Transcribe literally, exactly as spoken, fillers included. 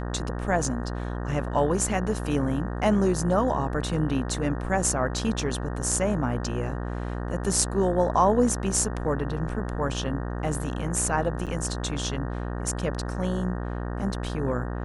to the present, I have always had the feeling, and lose no opportunity to impress our teachers with the same idea, that the school will always be supported in proportion as the inside of the institution is kept clean and pure,